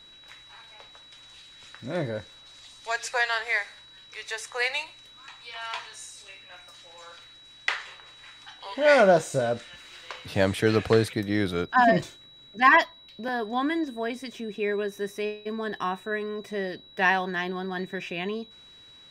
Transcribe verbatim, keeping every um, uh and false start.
Okay. What's going on here? You just cleaning? Yeah, just sweeping up the floor. Okay. Yeah, that's sad. Yeah, I'm sure the place could use it. Uh, that the woman's voice that you hear was the same one offering to dial nine one one for Shani?